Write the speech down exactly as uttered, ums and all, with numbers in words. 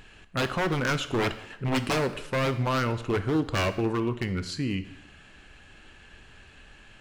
I called an escort, and we galloped five miles to a hilltop overlooking the sea.